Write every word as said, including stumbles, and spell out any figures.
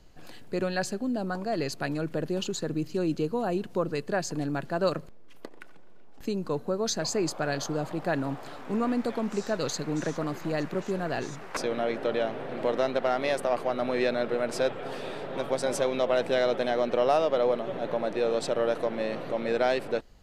Pero en la segunda manga el español perdió su servicio y llegó a ir por detrás en el marcador. Cinco juegos a seis para el sudafricano. Un momento complicado, según reconocía el propio Nadal. Sí, una victoria importante para mí. Estaba jugando muy bien en el primer set. Después en segundo parecía que lo tenía controlado, pero bueno, he cometido dos errores con mi, con mi drive.